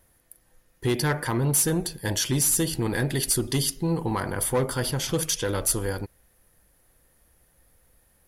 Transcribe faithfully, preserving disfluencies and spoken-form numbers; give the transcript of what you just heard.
Peter Camenzind entschließt sich, nun endlich zu dichten, um ein erfolgreicher Schriftsteller zu werden.